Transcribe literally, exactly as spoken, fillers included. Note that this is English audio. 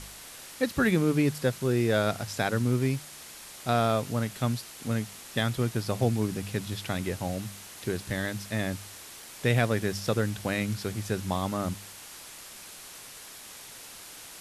it's a pretty good movie. It's definitely uh, a sadder movie uh, when it comes when it down to it, because the whole movie the kid's just trying to get home to his parents, and they have like this southern twang, so he says mama.